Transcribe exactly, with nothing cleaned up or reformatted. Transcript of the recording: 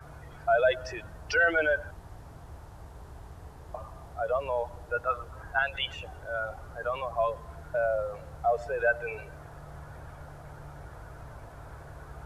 I like to German it. I don't know that doesn't and ich. Uh, I don't know how uh, I'll say that in